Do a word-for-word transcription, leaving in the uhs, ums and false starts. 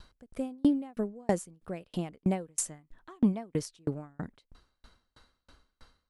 But then you never was any great hand at noticing. I noticed you weren't.